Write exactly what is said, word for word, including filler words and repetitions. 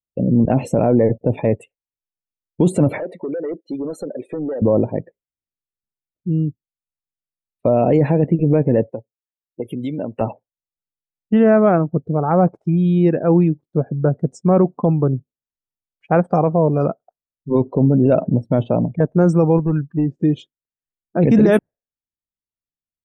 يعني من احسن العاب اللي لعبتها في حياتي. بص انا في حياتي كلها لعبت يجي مثلا ألفين لعبه ولا حاجه، مم. فاي حاجه تيجي في بالك لعبتها، لكن دي من امتعهم. في لعبة أنا كنت بلعبها كتير قوي وكنت بحبها، كانت اسمها روك كومباني، مش عارف تعرفها ولا لأ. روك كومباني لا ما سمعتش عنها. كانت نازلة برضو للبلاي ستيشن، أكيد كانت لعبت.